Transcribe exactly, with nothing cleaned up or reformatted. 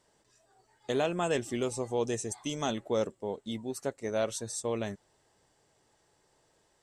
El alma del filósofo desestima al cuerpo y busca quedarse sola en sí.